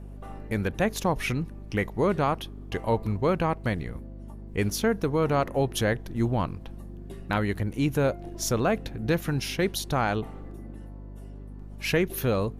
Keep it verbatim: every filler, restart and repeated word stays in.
In the text option, click Word Art to open Word Art menu. Insert the Word Art object you want. Now you can either select different shape style, shape fill,